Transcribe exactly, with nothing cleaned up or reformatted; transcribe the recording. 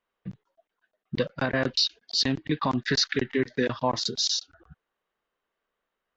The Arabs simply confiscated their horses.